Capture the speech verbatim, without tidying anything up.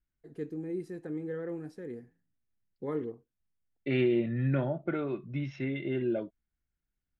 que tú me dices también grabaron una serie o algo. Eh, no, pero dice el autor